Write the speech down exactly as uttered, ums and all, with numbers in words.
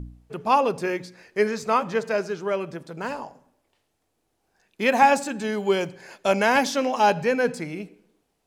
to politics, and it's not just as is relative to now. It has to do with a national identity